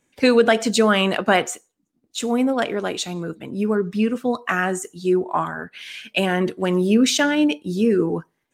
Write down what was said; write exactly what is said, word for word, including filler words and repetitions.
who would like to join, but join the Let Your Light Shine movement. You are beautiful as you are. And when you shine, you